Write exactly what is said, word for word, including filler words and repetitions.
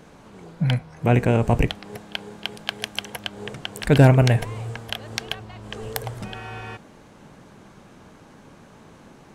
Balik ke pabrik. Ke garmennya.